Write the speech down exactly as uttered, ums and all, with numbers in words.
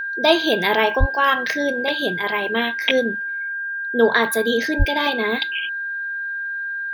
ได้เห็นอะไรกว้างๆขึ้นได้เห็นอะไรมากขึ้นหนูอาจจะดีขึ้นก็ได้นะ